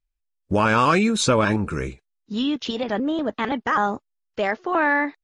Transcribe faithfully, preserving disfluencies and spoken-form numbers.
Why are you so angry? You cheated on me with Annabelle. Therefore,